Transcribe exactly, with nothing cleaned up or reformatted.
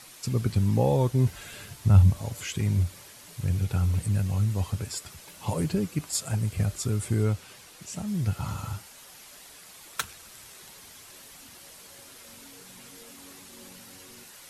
aber bitte morgen nach dem Aufstehen, wenn du dann in der neuen Woche bist. Heute gibt's eine Kerze für Sandra.